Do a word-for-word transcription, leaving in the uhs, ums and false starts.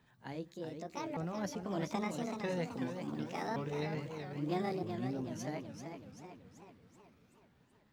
Hay que tocarlo, ¿no? Así como lo están haciendo ustedes como comunicadores, enviándole un mensaje.